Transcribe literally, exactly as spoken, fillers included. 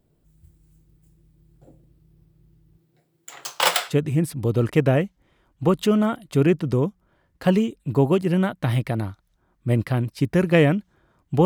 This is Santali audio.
ᱪᱮᱫ ᱦᱤᱸᱥ ᱵᱚᱫᱚᱞ ᱠᱮᱫᱟᱭ ᱾ ᱵᱚᱪᱪᱚᱱᱟᱜ ᱪᱚᱨᱤᱛ ᱫᱚ ᱠᱷᱟᱹᱞᱤ ᱜᱚᱜᱚᱡ ᱨᱮᱱᱟᱜ ᱛᱟᱦᱮᱸ ᱠᱟᱱᱟ, ᱢᱮᱱᱠᱷᱟᱱ ᱪᱤᱛᱟᱹᱨ ᱜᱟᱭᱟᱱ